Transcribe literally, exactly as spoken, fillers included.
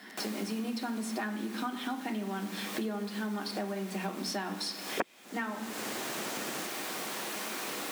is you need to understand that you can't help anyone beyond how much they're willing to help themselves. Now,